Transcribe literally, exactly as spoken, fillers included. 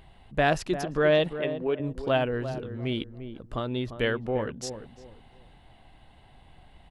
Baskets of bread and wooden platters of meat upon these bare boards.